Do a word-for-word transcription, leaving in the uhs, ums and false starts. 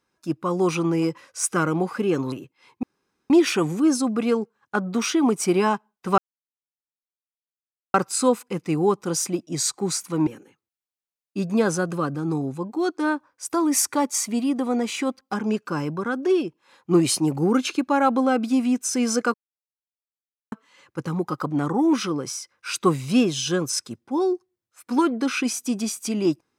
положенные старому хрену. Миша вызубрил, от души матеря творцов этой отрасли искусства мены. И дня за два до Нового года стал искать Свиридова насчет армяка и бороды, ну и Снегурочке пора было объявиться из-за какого, потому как обнаружилось, что весь женский пол, вплоть до шестидесятилетних,